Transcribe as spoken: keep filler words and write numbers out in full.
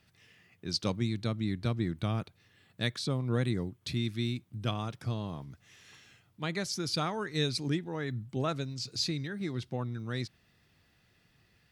is w w w dot x zone radio t v dot com. My guest this hour is Leroy Blevins Senior He was born and raised